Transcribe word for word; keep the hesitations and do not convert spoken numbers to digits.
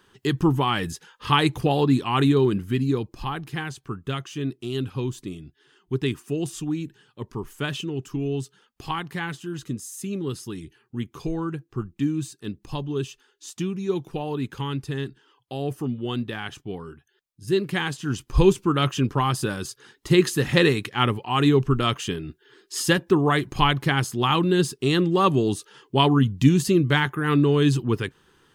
It provides high-quality audio and video podcast production and hosting. With a full suite of professional tools, podcasters can seamlessly record, produce, and publish studio-quality content all from one dashboard. Zencastr's post-production process takes the headache out of audio production. Set the right podcast loudness and levels while reducing background noise with a